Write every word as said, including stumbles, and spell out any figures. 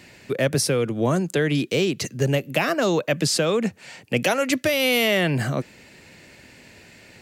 Episode one thirty-eight, the Nagano episode, Nagano, Japan.